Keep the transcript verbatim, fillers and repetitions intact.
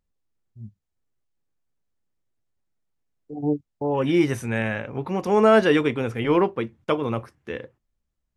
おおー、いいですね。僕も東南アジアよく行くんですけど、ヨーロッパ行ったことなくって。